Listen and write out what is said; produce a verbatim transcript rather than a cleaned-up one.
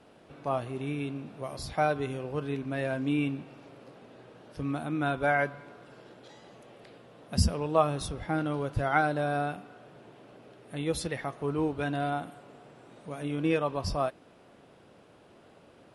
الطاهرين وأصحابه الغر الميامين، ثم أما بعد، أسأل الله سبحانه وتعالى أن يصلح قلوبنا وأن ينير بصائرنا.